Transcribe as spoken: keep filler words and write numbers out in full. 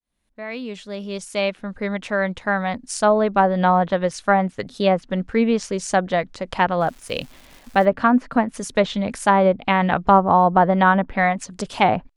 Very usually he is saved from premature interment solely by the knowledge of his friends that he has been previously subject to catalepsy, by the consequent suspicion excited, and, above all, by the non-appearance of decay.